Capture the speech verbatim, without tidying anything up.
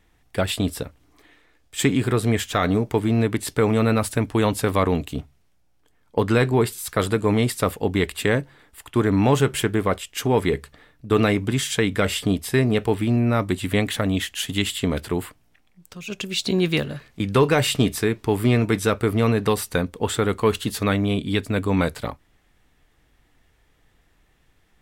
Gaśnice. Przy ich rozmieszczaniu powinny być spełnione następujące warunki. Odległość z każdego miejsca w obiekcie, w którym może przebywać człowiek, do najbliższej gaśnicy nie powinna być większa niż trzydzieści metrów. To rzeczywiście niewiele. I do gaśnicy powinien być zapewniony dostęp o szerokości co najmniej jednego metra.